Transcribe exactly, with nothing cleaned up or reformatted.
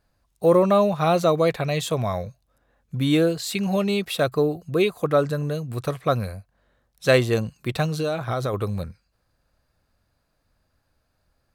अरनाव हा जावबाय थानाय समाव, बियो सिंह'नि फिसाखौ बै खदालजोंनो बुथारफ्लाङो जायजों बिथांजोआ हा जावदोंमोन।